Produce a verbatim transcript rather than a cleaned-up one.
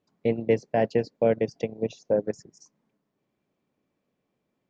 in dispatches for distinguished services.